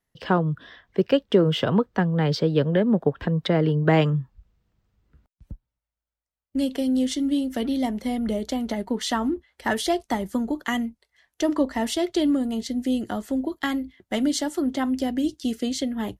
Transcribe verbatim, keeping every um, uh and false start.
không, vì các trường sợ mức tăng này sẽ dẫn đến một cuộc thanh tra liên bang. Ngày càng nhiều sinh viên phải đi làm thêm để trang trải cuộc sống, khảo sát tại Vương quốc Anh. Trong cuộc khảo sát trên mười nghìn sinh viên ở Vương quốc Anh, bảy mươi sáu phần trăm cho biết chi phí sinh hoạt